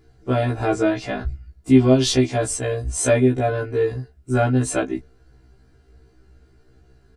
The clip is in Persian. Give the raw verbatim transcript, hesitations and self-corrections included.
باید حذر کرد. دیوار شکسته، سگ درنده، زن سدید.